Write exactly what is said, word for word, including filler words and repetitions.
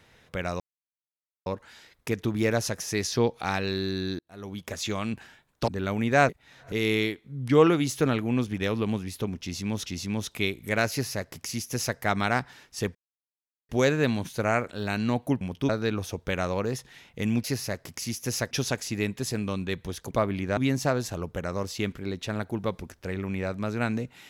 operador que tuvieras acceso al, a la ubicación de la unidad. Eh, yo lo he visto en algunos videos, lo hemos visto muchísimos, muchísimos, que gracias a que existe esa cámara se puede demostrar la no culpabilidad de los operadores en muchos que existen muchos accidentes en donde pues culpabilidad, bien sabes, al operador siempre le echan la culpa porque trae la unidad más grande